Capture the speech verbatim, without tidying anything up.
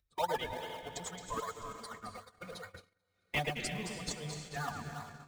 Already, the three are and it is one string down.